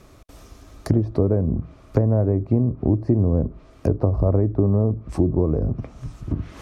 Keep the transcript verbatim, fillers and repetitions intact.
Kristoren penarekin utzi nuen, eta jarraitu nuen futbolean.